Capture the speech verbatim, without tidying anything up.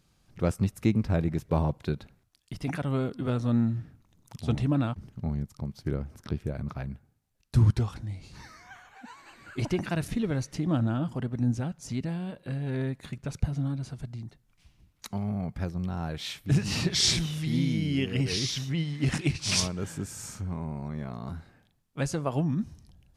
Du hast nichts Gegenteiliges behauptet. Ich denke gerade über, über so, ein, so ein oh. Thema nach. Oh, jetzt kommt's wieder. Jetzt krieg ich wieder einen rein. Du doch nicht. Ich denke gerade viel über das Thema nach oder über den Satz, jeder äh, kriegt das Personal, das er verdient. Oh, Personal, schwierig. schwierig, schwierig. Oh, das ist, oh ja. Weißt du warum?